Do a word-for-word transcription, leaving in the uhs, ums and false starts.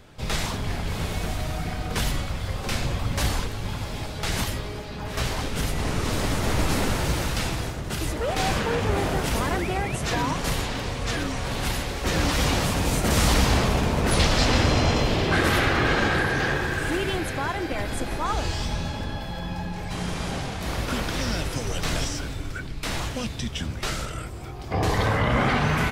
What did you learn?